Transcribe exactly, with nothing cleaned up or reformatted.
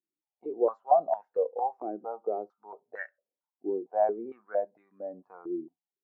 It was one of the old fiberglass boats that were very rudimentary.